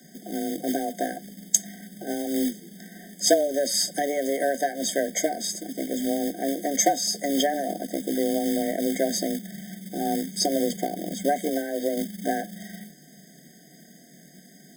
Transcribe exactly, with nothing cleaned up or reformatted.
um, about that. Um, so this idea of the Earth atmospheric trust, I think, is one, and, and trust in general, I think, would be one way of addressing um, some of these problems, recognizing that